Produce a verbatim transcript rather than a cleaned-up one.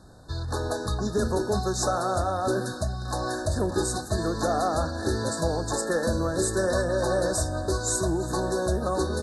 Y debo confesar que aunque he sufrido ya las noches que no estés, sufriré aún.